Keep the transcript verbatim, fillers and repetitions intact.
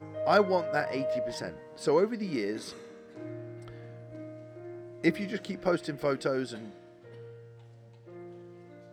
I want that eighty percent. So over the years, if you just keep posting photos and